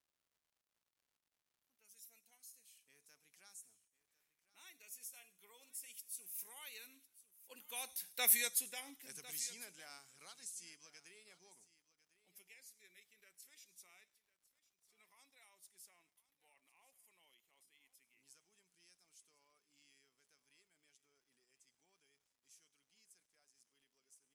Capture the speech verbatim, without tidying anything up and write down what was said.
Das ist fantastisch. Это прекрасно. Nein, das ist ein Grund, sich zu freuen und Gott dafür zu danken. Это причина для радости и благодарения Богу. Und vergessen wir nicht, in der Zwischenzeit sind noch andere ausgesandt worden, auch von euch aus der E C G. Не забудем при этом, что и в это время между или эти годы еще другие церкви здесь были благословены.